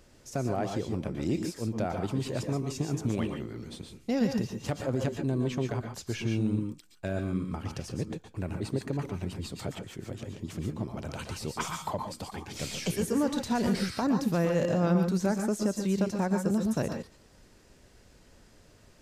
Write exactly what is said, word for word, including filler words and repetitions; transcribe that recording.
Dann war ich hier unterwegs und da habe ich mich erstmal ein bisschen ans Moin gewöhnen müssen. Ja, richtig. Ich habe aber ich habe eine Mischung gehabt zwischen, ähm, mache ich das mit und dann habe ich es mitgemacht und dann habe ich mich so falsch gefühlt, weil ich eigentlich nicht von hier komme. Aber dann dachte ich so, ach komm, ist doch eigentlich ganz schön. Es ist immer total entspannt, weil ähm, du sagst das ja zu jeder Tages- und Nachtzeit.